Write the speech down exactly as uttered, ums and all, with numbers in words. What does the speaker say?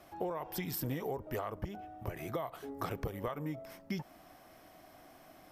और आपसी स्नेह और प्यार भी बढ़ेगा। घर परिवार में की